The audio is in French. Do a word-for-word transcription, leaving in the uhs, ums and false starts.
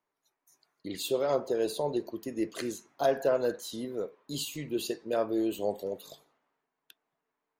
Il serait intéressant d'écouter des prises alternatives issues de cette merveilleuse rencontre.